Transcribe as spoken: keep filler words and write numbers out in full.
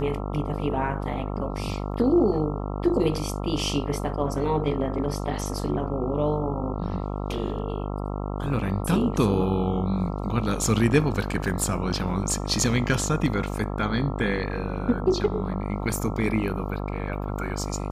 mia vita privata, ecco. Tu, tu come gestisci questa cosa, no? Del- dello stress sul lavoro? E... Allora, Sì, intanto, insomma. mh, guarda, sorridevo perché pensavo, diciamo, si- ci siamo incastrati perfettamente, eh, diciamo, in, in questo periodo, perché appunto io sì, sì,